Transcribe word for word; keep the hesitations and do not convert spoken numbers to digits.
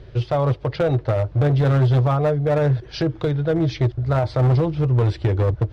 została rozpoczęta, będzie realizowana w miarę szybko i dynamicznie dla samorządu lubelskiego.